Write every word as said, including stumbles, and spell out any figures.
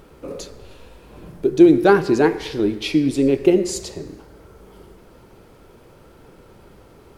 But doing that is actually choosing against him.